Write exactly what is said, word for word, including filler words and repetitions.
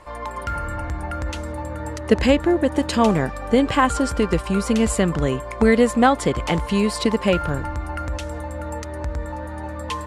The paper with the toner then passes through the fusing assembly, where it is melted and fused to the paper.